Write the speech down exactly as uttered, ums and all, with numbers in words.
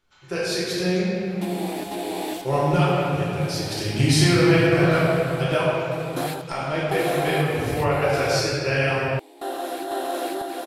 That sixteen, or I'm not going to hit that sixteen. Do you see what I mean? I, I don't, I make that commitment before I, as I sit down.